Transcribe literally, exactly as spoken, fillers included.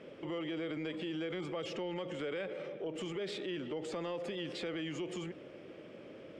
bölgelerindeki illerimiz başta olmak üzere otuz beş il, doksan altı ilçe ve yüz otuz